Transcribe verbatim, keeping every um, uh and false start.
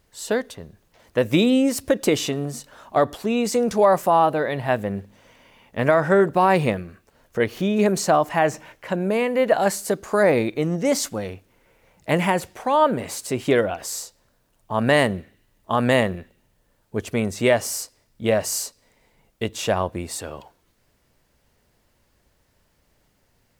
certain that these petitions are pleasing to our Father in heaven and are heard by him, for he himself has commanded us to pray in this way and has promised to hear us. Amen, amen, which means yes, yes, it shall be so.